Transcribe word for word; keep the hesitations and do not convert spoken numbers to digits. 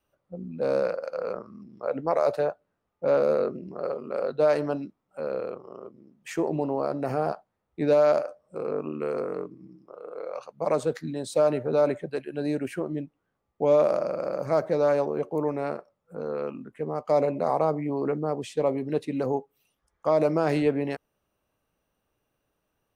المرأة دائما شؤم، وأنها إذا برزت للإنسان فذلك نذير شؤم، وهكذا يقولون كما قال الأعرابي لما بشر بابنة له قال ما هي بنعمة